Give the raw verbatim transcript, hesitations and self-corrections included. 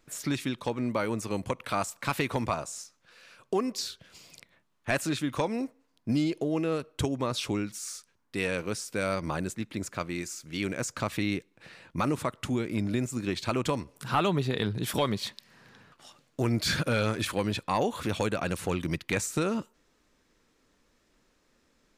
Herzlich willkommen bei unserem Podcast Kaffeekompass. Und herzlich willkommen, nie ohne Thomas Schulz, der Röster meines Lieblingskaffees W und S Kaffee Manufaktur in Linsengericht. Hallo Tom. Hallo Michael, ich freue mich. Und äh, ich freue mich auch, wir heute eine Folge mit Gäste.